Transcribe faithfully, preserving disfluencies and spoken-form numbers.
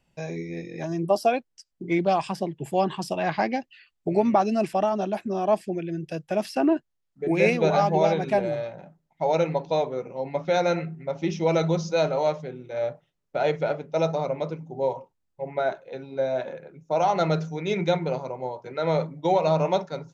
يعني اندثرت، جه بقى حصل طوفان، حصل اي حاجه، وجم مم. بعدين الفراعنه اللي احنا نعرفهم اللي من ثلاثة آلاف سنه، وايه بالنسبة وقعدوا بقى لحوار مكانهم. ال- حوار المقابر، هم فعلا ما فيش ولا جثة لقوها في ال في أي في الثلاث أهرامات الكبار. هم ال- الفراعنة مدفونين جنب الأهرامات، إنما جوه الأهرامات كان